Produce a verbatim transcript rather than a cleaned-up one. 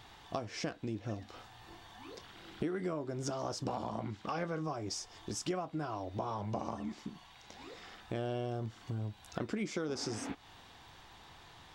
I shan't need help. Here we go, Gonzalez Bomb. I have advice. Just give up now. Bomb, bomb. Um, well, I'm pretty sure this is...